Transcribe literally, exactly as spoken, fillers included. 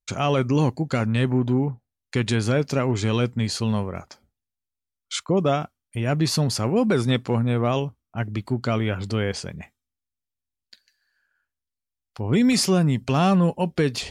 ale dlho kúkať nebudú, keďže zajtra už je letný slnovrat. Škoda, ja by som sa vôbec nepohneval, ak by kúkali až do jesene. Po vymyslení plánu opäť